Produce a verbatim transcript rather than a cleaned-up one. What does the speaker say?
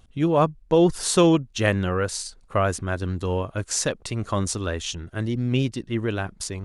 "You are both so generous," cries Madame Dor, accepting consolation, and immediately relapsing